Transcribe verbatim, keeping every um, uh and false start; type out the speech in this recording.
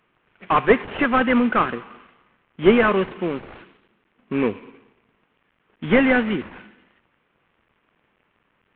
aveți ceva de mâncare? Ei au răspuns, nu. El i-a zis,